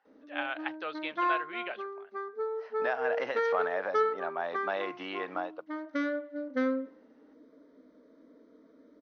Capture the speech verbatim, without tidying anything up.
uh, at those games, no matter who you guys are playing. No, it's funny. I've had, you know, my, my A D and my... The